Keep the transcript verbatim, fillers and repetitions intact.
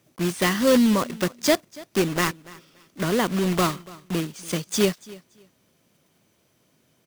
quý giá hơn mọi vật chất, tiền bạc, đó là buông bỏ để sẻ chia.